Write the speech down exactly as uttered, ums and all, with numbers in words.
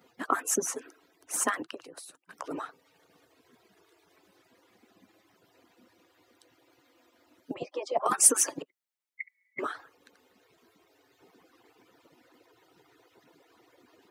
ve ansızın sen geliyorsun aklıma. Bir gece ansızın aklıma.